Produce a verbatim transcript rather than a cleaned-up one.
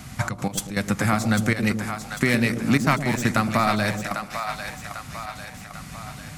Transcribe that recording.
sähköpostiin, että tehdään sellainen pieni, pieni lisäkurssi tämän päälle, että